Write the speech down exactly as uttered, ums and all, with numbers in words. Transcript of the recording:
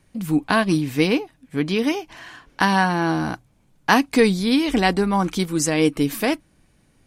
vous arrivez, je dirais, à accueillir la demande qui vous a été faite